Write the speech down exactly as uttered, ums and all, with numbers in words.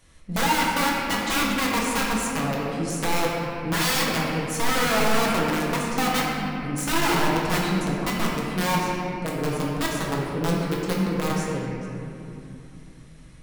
Therefore, the judge will be satisfied if you say, "Man, I can sorrow over this topic, and sorrow my intentions are completely yours, that it was impossible for me to attend to those things."